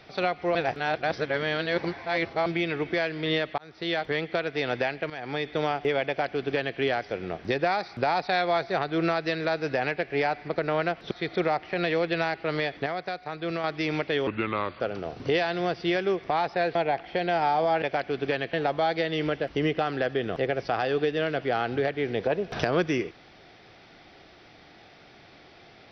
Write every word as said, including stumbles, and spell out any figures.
සරක් පුරවන රැස් රැමෙන්නේ ටාගට් කම්බින රුපියල් මිලියන පන්සීයක් වෙන් කර තියෙනවා. දැනටම ඇමතිතුමා මේ වැඩ කටයුතු ගැන ක්‍රියා කරනවා. දෙදාස් දාසය වාසී හඳුන්වා දෙන ලද දැනට ක්‍රියාත්මක නොවන ශිශු රක්ෂණ යෝජනා ක්‍රමය නැවතත් හඳුන්වා දීමට යෝජනා කරනවා. ඒ අනුව සියලු පාසල් රක්ෂණ ආවාර කටයුතු ගැන ලබා ගැනීමට හිමිකම් ලැබෙනවා. ඒකට සහයෝගය දෙනවා අපි ආණ්ඩුව හැටියට නේ කරන්නේ. කැමතියි.